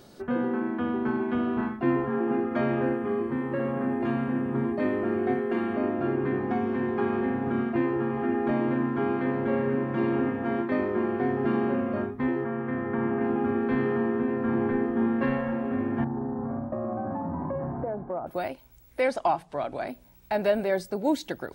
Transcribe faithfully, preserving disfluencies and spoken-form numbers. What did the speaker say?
There's Broadway, there's Off-Broadway, and then there's the Wooster Group.